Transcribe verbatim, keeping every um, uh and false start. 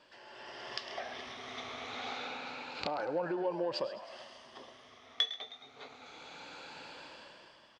All right, I want to do one more thing.